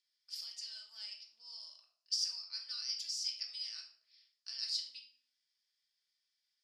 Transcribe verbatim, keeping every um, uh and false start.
reflective of like, well, so I'm not interested. I mean, I'm, I shouldn't be